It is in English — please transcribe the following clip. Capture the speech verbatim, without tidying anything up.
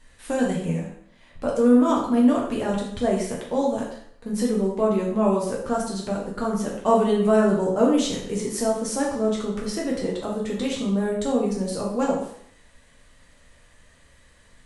further here, but the remark may not be out of place that all that considerable body of morals that clusters about the concept of an inviolable ownership is itself a psychological precipitate of the traditional meritoriousness of wealth.